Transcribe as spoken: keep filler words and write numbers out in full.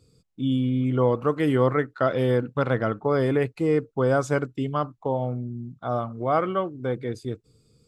Y lo otro que yo reca- eh, pues recalco de él es que puede hacer team up con Adam Warlock, de que si